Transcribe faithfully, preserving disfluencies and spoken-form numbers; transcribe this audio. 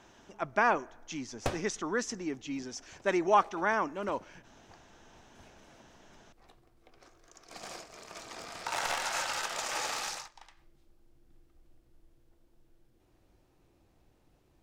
about Jesus, the historicity of Jesus, that he walked around. No, no.